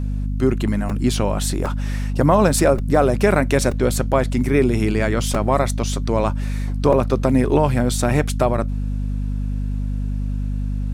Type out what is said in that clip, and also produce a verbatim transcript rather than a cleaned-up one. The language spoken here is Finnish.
pyrkiminen on iso asia. Ja mä olen siellä jälleen kerran kesätyössä, paiskin grillihiiliä jossain varastossa tuolla, tuolla tota niin, Lohjan jossain Hepstavarat